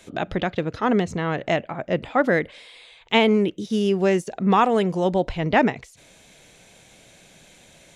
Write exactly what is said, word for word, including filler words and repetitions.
a productive economist now at, at, at Harvard, and he was modeling global pandemics.